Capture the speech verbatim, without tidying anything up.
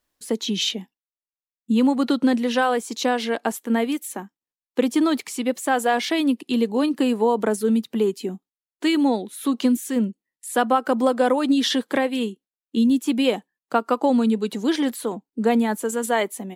сачище. Ему бы тут надлежало сейчас же остановиться, притянуть к себе пса за ошейник и легонько его образумить плетью. Ты, мол, сукин сын, собака благороднейших кровей, и не тебе, как какому-нибудь выжлецу, гоняться за зайцами.